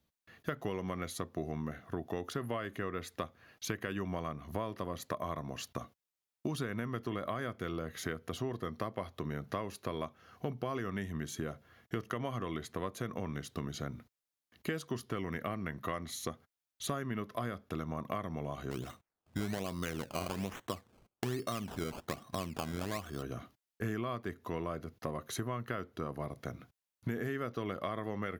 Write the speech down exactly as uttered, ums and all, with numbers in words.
Ja kolmannessa puhumme rukouksen vaikeudesta sekä Jumalan valtavasta armosta. Usein emme tule ajatelleeksi, että suurten tapahtumien taustalla on paljon ihmisiä, jotka mahdollistavat sen onnistumisen. Keskusteluni Annen kanssa sai minut ajattelemaan armolahjoja. Jumalan meille armosta, ei antiotta antamia lahjoja. Ei laatikkoon laitettavaksi, vaan käyttöä varten. Ne eivät ole arvomerkki